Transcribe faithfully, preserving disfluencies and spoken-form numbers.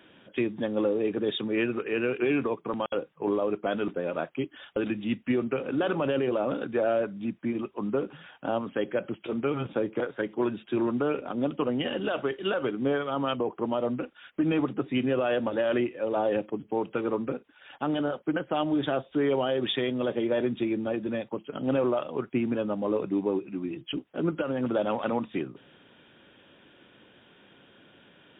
ചെയ്ത് ഞങ്ങൾ ഏകദേശം ഏഴ് ഏഴ് ഏഴ് ഡോക്ടർമാർ ഉള്ള ഒരു പാനൽ തയ്യാറാക്കി. അതിൽ ജി പി ഉണ്ട്, എല്ലാവരും മലയാളികളാണ്. ജി പി ഉണ്ട്, സൈക്കാട്രിസ്റ്റ് ഉണ്ട്, സൈക്ക സൈക്കോളജിസ്റ്റുകളുണ്ട്, അങ്ങനെ തുടങ്ങിയ എല്ലാ എല്ലാ പേരും ഡോക്ടർമാരുണ്ട്. പിന്നെ ഇവിടുത്തെ സീനിയറായ മലയാളികളായ പൊതുപ്രവർത്തകരുണ്ട്. അങ്ങനെ പിന്നെ സാമൂഹ്യ ശാസ്ത്രീയമായ വിഷയങ്ങളെ കൈകാര്യം ചെയ്യുന്ന ഇതിനെ കുറിച്ച് അങ്ങനെയുള്ള ഒരു ടീമിനെ നമ്മൾ രൂപ രൂപീകരിച്ചു. എന്നിട്ടാണ് ഞങ്ങൾ അനൗൺസ് ചെയ്തത്.